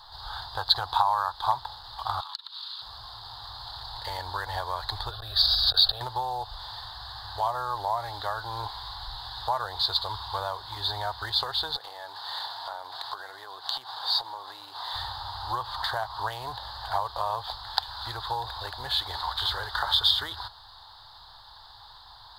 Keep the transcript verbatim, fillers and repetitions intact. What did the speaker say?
that's going to power our pump. Uh, and we're going to have a completely sustainable water, lawn and garden watering system without using up resources, and um, we're going to be able to keep some of the roof trapped rain out of beautiful Lake Michigan, which is right across the street.